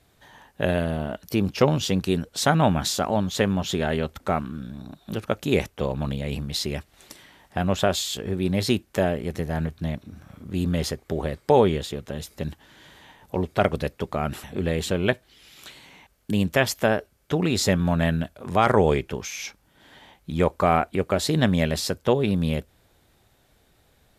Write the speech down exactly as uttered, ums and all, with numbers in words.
Tim Jonesinkin sanomassa on semmoisia, jotka, jotka kiehtoo monia ihmisiä. Hän osasi hyvin esittää, jätetään nyt ne viimeiset puheet pois, joita ei sitten ollut tarkoitettukaan yleisölle. Niin tästä tuli semmoinen varoitus, joka, joka siinä mielessä toimi,